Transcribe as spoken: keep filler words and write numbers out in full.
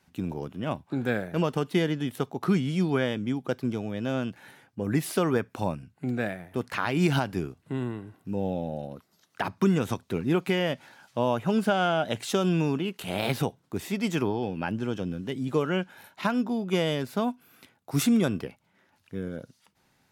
느끼는 거거든요. 네. 뭐 더티 해리도 있었고 그 이후에 미국 같은 경우에는 뭐 리설 웨펀, 네. 또 다이하드, 음. 뭐 나쁜 녀석들 이렇게 어, 형사 액션물이 계속 그 시리즈로 만들어졌는데 이거를 한국에서 구십 년대 그